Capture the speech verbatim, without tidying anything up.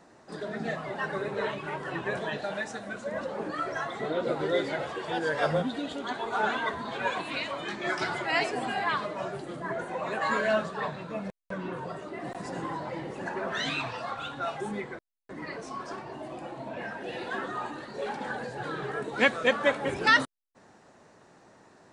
Hep hep hep.